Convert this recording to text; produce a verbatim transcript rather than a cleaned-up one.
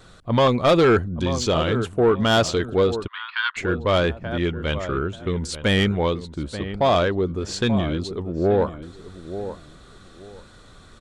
Among other designs, Fort Massac was to be captured by the adventurers, whom Spain was to supply with the sinews of war.